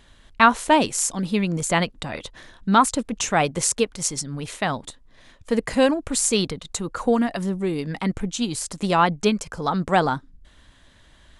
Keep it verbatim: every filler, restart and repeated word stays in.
Our face, on hearing this anecdote, must have betrayed the scepticism we felt, for the Colonel proceeded to a corner of the room and produced the identical umbrella.